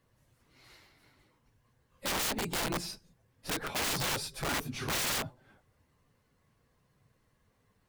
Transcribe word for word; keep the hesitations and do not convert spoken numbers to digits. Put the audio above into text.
And that begins to cause us to withdraw